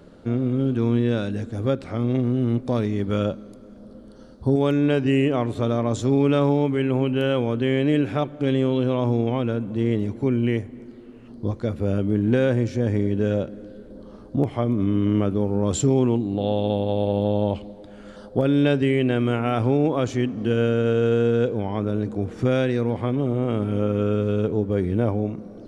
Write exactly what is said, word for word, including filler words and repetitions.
دنيا لك فتحا قريبا. هو الذي أرسل رسوله بالهدى ودين الحق ليظهره على الدين كله وكفى بالله شهيدا. محمد رسول الله والذين معه أشداء على الكفار رحماء بينهم